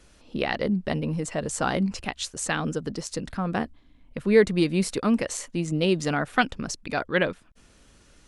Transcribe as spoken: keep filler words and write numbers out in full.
he added, bending his head aside to catch the sounds of the distant combat. "If we are to be of use to Uncas, these knaves in our front must be got rid of."